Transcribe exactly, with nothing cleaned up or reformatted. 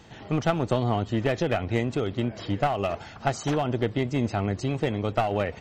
那么川普总统其实在这两天就已经提到了，他希望这个边境墙的经费能够到位。